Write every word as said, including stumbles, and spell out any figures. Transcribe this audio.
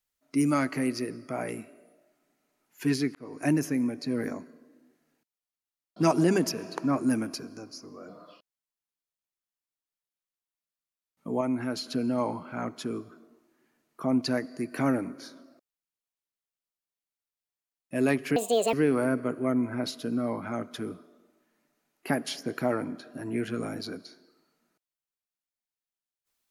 demarcated by physical, anything material. Not limited, not limited, that's the word. One has to know how to contact the current. Electricity is everywhere, but one has to know how to catch the current and utilize it.